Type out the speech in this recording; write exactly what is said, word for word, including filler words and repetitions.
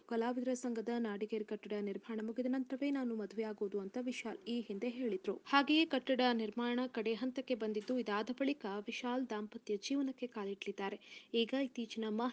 ಕಲಾವಿದರ ಸಂಘದ ನಾಡಿಗೇರ್ ಕಟ್ಟಡ ನಿರ್ಮಾಣ ಮುಗಿದ ನಂತರವೇ ನಾನು ಮದುವೆಯಾಗುವುದು ಅಂತ ವಿಶಾಲ್ ಈ ಹಿಂದೆ ಹೇಳಿದ್ರು. ಹಾಗೆಯೇ ಕಟ್ಟಡ ನಿರ್ಮಾಣ ಕಡೆ ಹಂತಕ್ಕೆ ಬಂದಿದ್ದು, ಇದಾದ ಬಳಿಕ ವಿಶಾಲ್ ದಾಂಪತ್ಯ ಜೀವನಕ್ಕೆ ಕಾಲಿಡಲಿದ್ದಾರೆ. ಈಗ ಇತ್ತೀಚಿನ